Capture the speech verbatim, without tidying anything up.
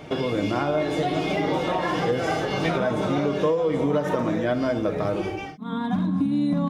No de nada, es, es tranquilo todo y dura hasta mañana en la tarde.